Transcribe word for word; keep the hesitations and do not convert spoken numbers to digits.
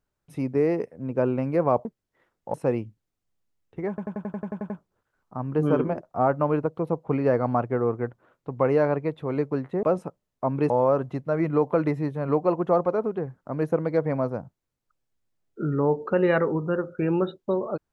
सीधे निकल लेंगे वापस। और सरी, ठीक है। अमृतसर में हम्म। आठ नौ बजे तक तो सब खुल ही जाएगा, मार्केट वार्केट। तो बढ़िया करके छोले कुलचे बस। अमृत और जितना भी लोकल डिशेज हैं, लोकल कुछ और पता है तुझे अमृतसर में क्या फेमस है? लोकल यार उधर फेमस तो